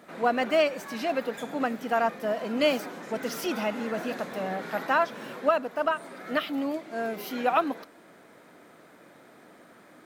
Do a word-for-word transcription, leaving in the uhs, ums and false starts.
ومدى استجابة الحكومة لانتظارات الناس وتجسيدها لوثيقة قرطاج. وبالطبع نحن في عمق